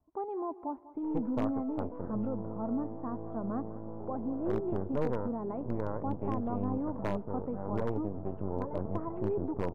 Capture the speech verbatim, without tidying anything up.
पनि म पश्चिमी दुनियाँले हाम्रो धर्मशास्त्रमा पहिले लेखेको कुरालाई पत्ता लगायो भने कतै पढ्छु। मलाई साह्रै दुःख